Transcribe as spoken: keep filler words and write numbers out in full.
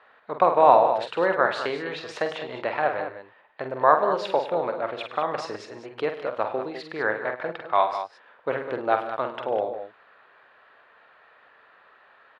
Above all, the story of our Savior's ascension into heaven and the marvelous fulfillment of his promises in the gift of the Holy Spirit at Pentecost would have been left untold.